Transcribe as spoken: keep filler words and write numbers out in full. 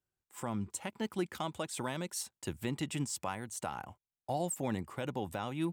From technically complex ceramics to vintage-inspired style, all for an incredible value